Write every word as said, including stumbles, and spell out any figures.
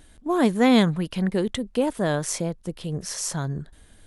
"Why, then we can go together," said the king's son.